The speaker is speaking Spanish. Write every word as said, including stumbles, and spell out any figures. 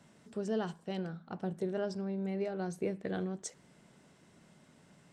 Después de la cena, a partir de las nueve y media o las diez de la noche.